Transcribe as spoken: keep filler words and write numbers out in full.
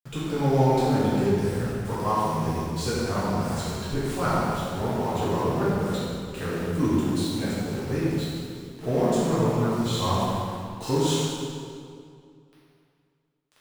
It took them a long time to get there, for often they would sit down on the basket to pick flowers or watch a row of redbirds carrying food to its nest of little babies, or to run over the soft, close